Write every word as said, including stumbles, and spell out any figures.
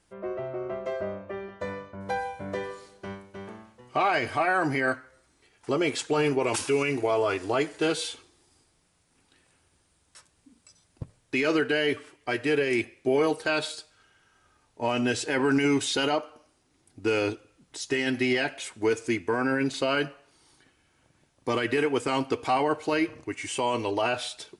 Hi, Hiram here. Let me explain what I'm doing while I light this. The other day I did a boil test on this Evernew setup, the Stand D X with the burner inside, but I did it without the power plate, which you saw in the last